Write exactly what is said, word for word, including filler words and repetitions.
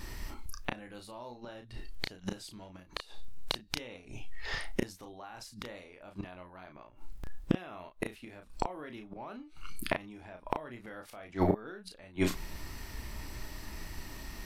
And it has all led to this moment. Today is the last day of NaNoWriMo. Now, if you have already won, and you have already verified your words, and you've